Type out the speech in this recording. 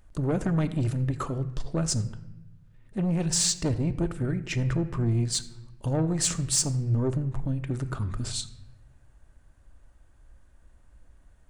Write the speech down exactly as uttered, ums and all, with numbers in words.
The weather might even be called pleasant, and we had a steady but very gentle breeze, always from some northern point of the compass.